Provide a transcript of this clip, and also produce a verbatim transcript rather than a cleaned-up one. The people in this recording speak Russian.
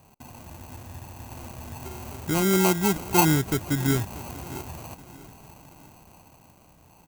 Я не могу вспомнить о тебе.